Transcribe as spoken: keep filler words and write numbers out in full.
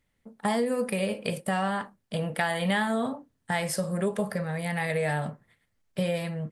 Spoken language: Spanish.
Algo que estaba encadenado a esos grupos que me habían agregado.